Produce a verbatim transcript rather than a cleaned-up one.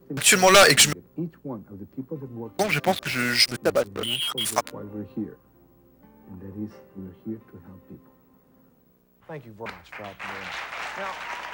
actuellement là et que je me... Bon, je pense que je, je me tabasse. Je frappe. Thank you very much for helping me. Now,